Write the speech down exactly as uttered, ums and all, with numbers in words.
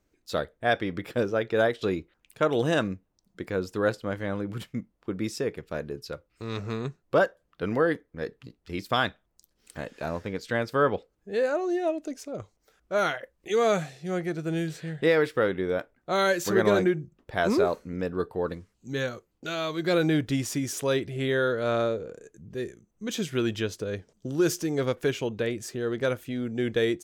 Sorry, happy because I could actually cuddle him because the rest of my family would would be sick if I did so. Mm-hmm. But don't worry, he's fine. I, I don't think it's transferable. Yeah, I don't. Yeah, I don't think so. All right, you want you want to get to the news here? Yeah, we should probably do that. All right, so we're we gonna got like, a new pass hmm? out mid recording. Yeah, uh, we've got a new D C slate here, uh, they, which is really just a listing of official dates here. We got a few new dates